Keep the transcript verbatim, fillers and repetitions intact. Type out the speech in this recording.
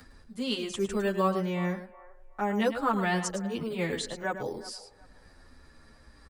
These, retorted Laudonnière, are no comrades of mutineers and rebels.